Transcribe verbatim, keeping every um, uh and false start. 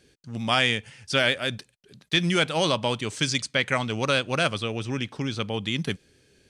my so I, I didn't know at all about your physics background or whatever. So I was really curious about the interview.